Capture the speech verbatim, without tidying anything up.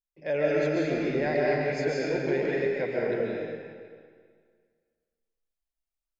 erano disponibili anche in versione low-profile e cabriolet.